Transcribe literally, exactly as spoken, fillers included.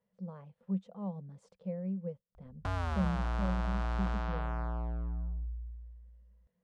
life which all must carry with them.